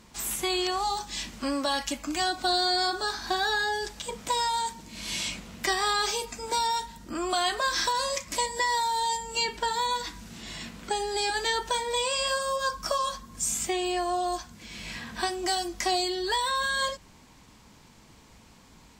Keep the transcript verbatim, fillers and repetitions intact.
sa'yo, bakit nga ba mahal kita? Kahit na may mahal ka ng iba, baliw na baliw ako sa'yo, hanggang kailan